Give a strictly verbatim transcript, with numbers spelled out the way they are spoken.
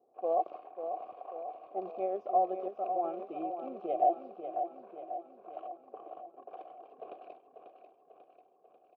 Cool, cool, cool. And here's all the different ones that you can get.